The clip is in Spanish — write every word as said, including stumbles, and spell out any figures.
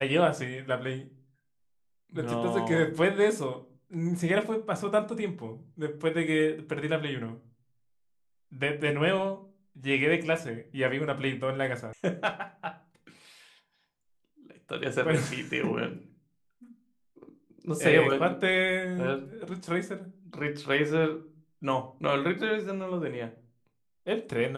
Cayó así la Play. Lo chistoso es que No. después de eso, ni siquiera fue, pasó tanto tiempo después de que perdí la Play uno. De, de nuevo, llegué de clase y había una Play dos en la casa. La historia se Bueno, repite, weón. No sé, eh, weón. ¿jugaste A ver, Ridge Racer? Ridge Racer. No, no, el Ridge Racer no lo tenía. El tres,